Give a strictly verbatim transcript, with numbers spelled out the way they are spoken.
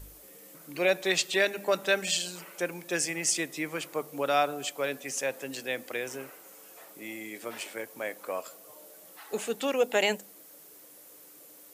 Durante este ano contamos ter muitas iniciativas para comemorar os quarenta e sete anos da empresa e vamos ver como é que corre. O futuro aparente